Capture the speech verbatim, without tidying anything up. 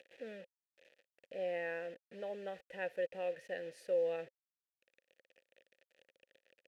Mm. Eh, någon natt här för ett tag sedan så